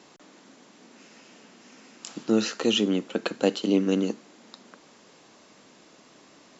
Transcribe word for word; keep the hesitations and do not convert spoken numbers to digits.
ну расскажи мне про копателей монет.